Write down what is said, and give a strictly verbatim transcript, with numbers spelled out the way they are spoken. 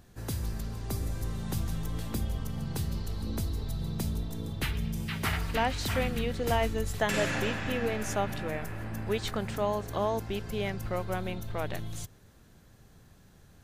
FlashStream utilizes standard B P Win software, which controls all B P M programming products.